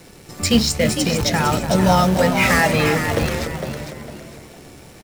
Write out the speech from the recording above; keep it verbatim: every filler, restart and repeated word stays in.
Teach this to your child along with having